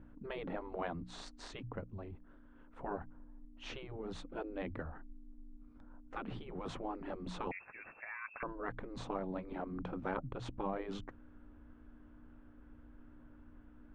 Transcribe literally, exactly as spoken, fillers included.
made him wince secretly, for she was a nigger. That he was one himself, from reconciling him to that despised